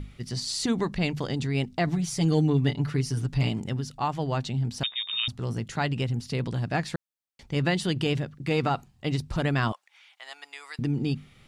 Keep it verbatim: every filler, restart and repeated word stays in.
It's a super painful injury, and every single movement increases the pain. It was awful watching him suffer in hospitals. They tried to get him stable to have x-rays. They eventually gave him, gave up and just put him out and then maneuvered the knee